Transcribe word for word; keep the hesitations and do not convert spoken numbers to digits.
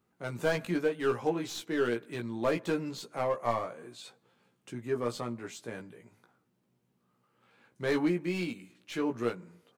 And thank you that your Holy Spirit enlightens our eyes to give us understanding. May we be children